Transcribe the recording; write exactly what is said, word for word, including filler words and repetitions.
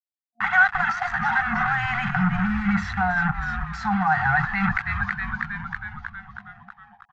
I know I've got such a really, really slow songwriter, I think.